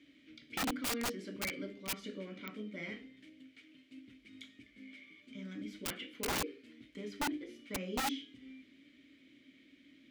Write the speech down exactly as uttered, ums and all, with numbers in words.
Pink Colors is a great lip gloss to go on top of that. And let me swatch it for you. This one is beige.